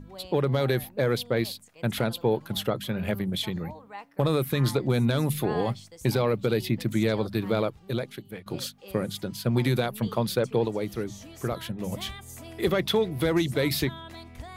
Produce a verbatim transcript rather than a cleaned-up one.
automotive, aerospace, and transport, construction, and heavy machinery. One of the things that we're known for is our ability to be able to develop electric vehicles, for instance, and we do that from concept all the way through production launch. If I talk very basic